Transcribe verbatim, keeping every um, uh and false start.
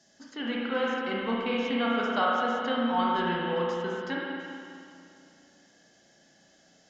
To request invocation of a subsystem on the remote system.